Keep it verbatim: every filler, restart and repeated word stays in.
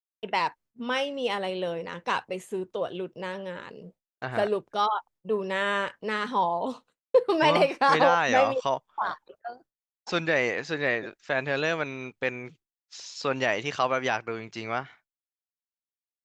แบบไม่มีอะไรเลยนะ กะไปซื้อตั๋วหลุดหน้างาน อะฮสะ รุปก็ดูหน้า หน้าฮอล ไมอ๋่อ ได้เข้า ไม่ได้เหไรอ? ม่มี เขา ขาย เออ ส่วนใหญ่ ส่วนใหญ่แฟน Taylor มันเป็น ส่วนใหญ่ที่เขาแบบอยากดูจริง ๆ เปล่า?